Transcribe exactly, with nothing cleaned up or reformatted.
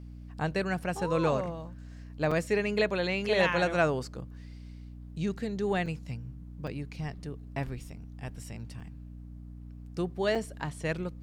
Antes era una frase oh. dolor. La voy a decir en inglés, por la ley en inglés, claro. y después la traduzco. You can do anything, but you can't do everything at the same time. Tú puedes hacerlo